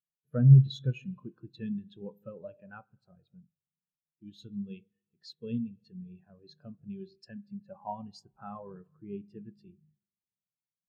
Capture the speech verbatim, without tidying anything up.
The friendly discussion quickly turned into what felt like an advertisement. He was suddenly explaining to me how his company was attempting to harness the power of creativity